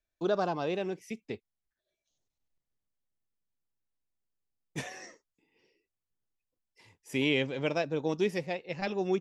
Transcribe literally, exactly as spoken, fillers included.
para madera no existe. Sí, es, es verdad, pero como tú dices, es, es algo muy